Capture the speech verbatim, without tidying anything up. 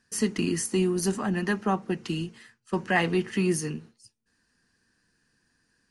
cities the use of another property for private reasons.